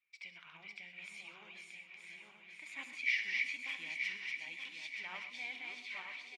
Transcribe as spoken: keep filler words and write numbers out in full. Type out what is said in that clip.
Den Raum der Vision. Das haben Sie schön zitiert. Ich glaube nämlich,